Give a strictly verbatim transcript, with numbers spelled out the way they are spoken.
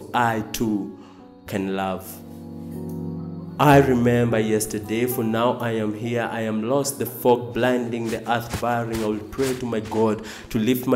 I too can love. I remember yesterday, for now I am here, I am lost, the fog blinding, the earth barring. I will pray to my God to lift my